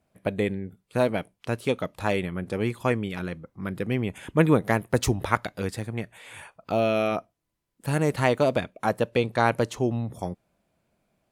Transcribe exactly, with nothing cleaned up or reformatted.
ประเด็นถ้าแบบถ้าเทียบกับไทยเนี่ยมันจะไม่ค่อยมีอะไรมันจะไม่มีมันเหมือนการประชุมพรรคอ่ะเออใช่ครับเนี่ยเอ่อถ้าในไทยก็แบบอาจจะเป็นการประชุมของ